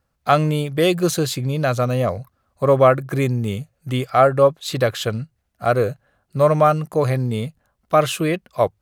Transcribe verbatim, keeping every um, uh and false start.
आंनि बे गोसो सिंनि नाजानायाव रबार्ट ग्रीननि दि आर्ट अफ सिडाकसन आरो नरमान कहेननि पारसुइट अफ